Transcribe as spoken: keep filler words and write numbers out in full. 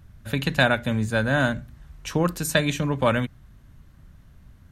فکر ترقه میزدن چرت سگشون رو پاره می